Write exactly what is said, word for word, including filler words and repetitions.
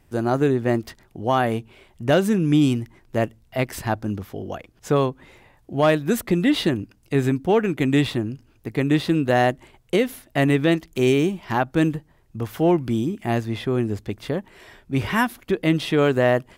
Another event, Y, doesn't mean that X happened before Y. So while this condition is an important condition, the condition that if an event A happened before B, as we show in this picture, we have to ensure that